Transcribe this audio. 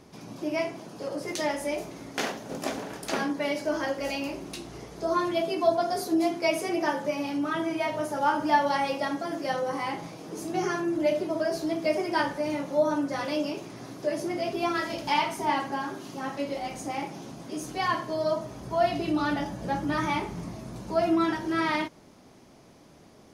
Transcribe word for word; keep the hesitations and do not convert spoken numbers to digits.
ठीक है। तो उसी तरह से हम पहले इसको हल करेंगे। तो हम रेखीय बहुपद का शून्य कैसे निकालते हैं। मान लीजिए आपका सवाल दिया हुआ है, एग्जाम्पल दिया हुआ है, इसमें हम रेखीय बहुपद का शून्य कैसे निकालते हैं वो हम जानेंगे। तो इसमें देखिए यहाँ जो x है आपका, यहाँ पे जो x है, इस पे आपको कोई भी मान रखना है, कोई मान रखना है